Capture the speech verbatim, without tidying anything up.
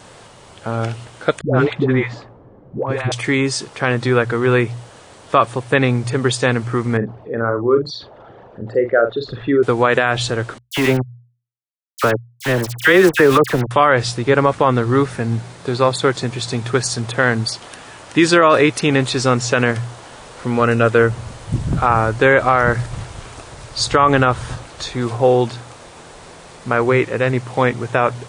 uh, cut down each of these white ash trees, trying to do like a really thoughtful thinning timber stand improvement in our woods, and take out just a few of the white ash that are competing. But man, as great as they look in the forest, you get them up on the roof and there's all sorts of interesting twists and turns. These are all eighteen inches on center from one another. Uh, they are strong enough to hold my weight at any point without